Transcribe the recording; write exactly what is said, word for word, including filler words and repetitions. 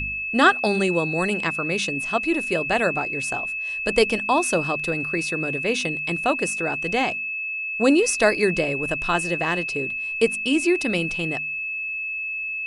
Not only will morning affirmations help you to feel better about yourself, but they can also help to increase your motivation and focus throughout the day. When you start your day with a positive attitude, it's easier to maintain that